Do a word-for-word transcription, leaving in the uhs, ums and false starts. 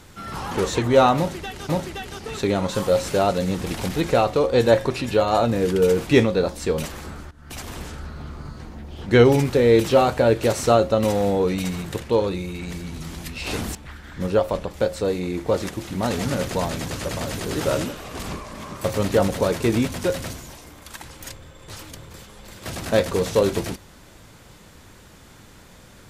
Proseguiamo. Seguiamo sempre la strada, niente di complicato. Ed eccoci già nel pieno dell'azione. Grunt e Jakar che assaltano i dottori scienziati. Hanno già fatto a pezzo ai quasi tutti i marine qua in questa parte del livello. Affrontiamo qualche elite. Ecco il solito